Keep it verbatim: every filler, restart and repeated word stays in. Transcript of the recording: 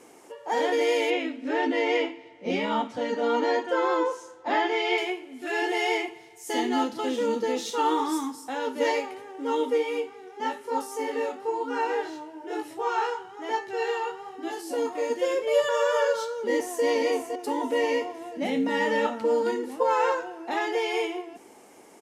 Allez, venez et entrez dans la danse. Allez, venez, c'est notre jour de chance. Avec l'envie, la force et le courage, le froid, la peur ne sont que des mirages. Laissez tomber les malheurs pour une fois. Allez,